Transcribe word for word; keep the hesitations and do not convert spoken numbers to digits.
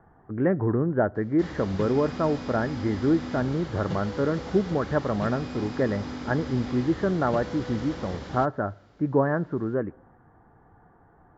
सगळें घडून जातकीर शंबर वर्सां उपरांत जेजुइट्सांनी धर्मांतरण खूब मोठ्या प्रमाणांत सुरू केलें आनी इन्क्विजिशन नांवाची ही जी संस्था आसा ती गोंयांत सुरू जाली.